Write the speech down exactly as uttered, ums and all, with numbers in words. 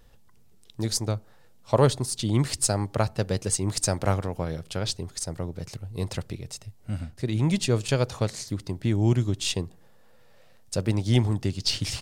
Нэгсэндээ хорвоо ертөнц чи эмх замбраатай байдлаас эмх замбрааг руугаа явж байгаа шүү дээ. Эмх замбраагүй байдал руу энтропи гэдэг тийм. Тэгэхээр ингэж явж байгаа тохиолдол юу гэдэм би өөрийгөө жишээ нь за би нэг ийм хүнтэй гэж хэлэх